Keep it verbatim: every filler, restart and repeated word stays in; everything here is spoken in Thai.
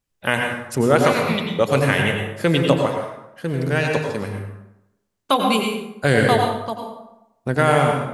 อ่ะสมมติว่าขับรถคนหายเนี่ยเครื่องบินตกอ่ะเครื่องบินก็น่าจะตกใช่ไหมตกดิเออตกตกแล้วก็